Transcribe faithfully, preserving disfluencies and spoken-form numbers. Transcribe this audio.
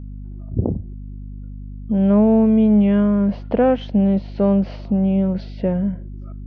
но у меня страшный сон снился